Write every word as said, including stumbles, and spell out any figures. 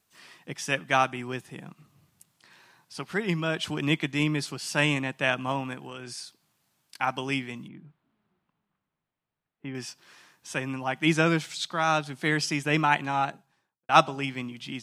except God be with him. So pretty much what Nicodemus was saying at that moment was, I believe in you. He was saying, like, these other scribes and Pharisees, they might not. I believe in you, Jesus.